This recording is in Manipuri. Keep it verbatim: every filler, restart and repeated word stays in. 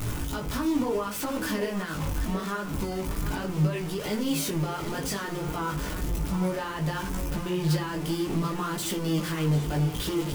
ꯑꯐꯪꯕ ꯋꯥꯐꯝ ꯈꯔꯅ ꯃꯍꯥꯛꯄꯨ ꯑꯛꯕꯔꯒꯤ ꯑꯅꯤꯁꯨꯕ ꯃꯆꯥꯅꯨꯄꯥ ꯃꯨꯔꯥꯗ ꯃꯤꯔꯖꯥꯒꯤ ꯃꯃꯥꯁꯨꯅꯤ ꯍꯥꯏꯅ ꯄꯟꯈꯤ꯫